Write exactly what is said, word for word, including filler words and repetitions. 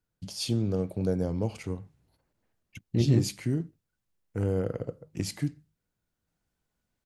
victime d'un condamné à mort, tu vois. Je me dis, Mhm. est-ce que, euh, est-ce que